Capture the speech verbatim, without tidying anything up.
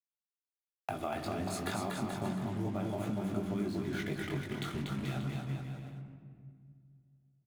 Erweiterungskarten konnten nur bei offenen Gehäuse gesteckt und betreten werden.